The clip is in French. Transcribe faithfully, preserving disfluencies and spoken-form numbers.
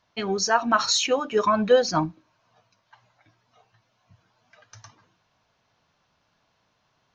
Formé aux arts martiaux durant deux ans.